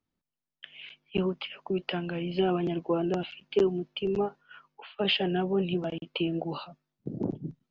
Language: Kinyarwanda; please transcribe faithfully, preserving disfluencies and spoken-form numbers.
yihutira kubitangariza Abanyarwanda bafite umutima ufasha nabo ntibayitenguha